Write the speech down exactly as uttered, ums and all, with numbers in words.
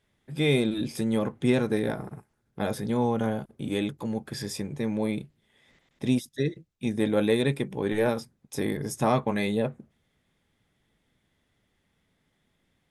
Que el señor pierde a, a la señora y él como que se siente muy triste y de lo alegre que podría, se estaba con ella.